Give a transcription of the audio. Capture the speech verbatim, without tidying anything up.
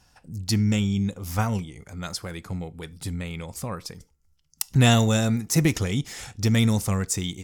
domain value, and that's where they come up with domain authority. Now, um, typically, domain authority